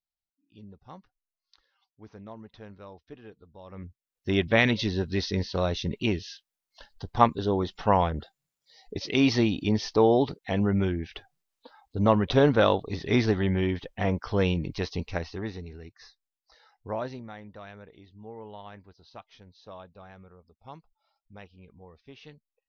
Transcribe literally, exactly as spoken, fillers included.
in the pump with a non-return valve fitted at the bottom. The advantages of this installation is the pump is always primed. It's easily installed and removed. The non-return valve is easily removed and cleaned just in case there is any leaks. Rising main diameter is more aligned with the suction side diameter of the pump, making it more efficient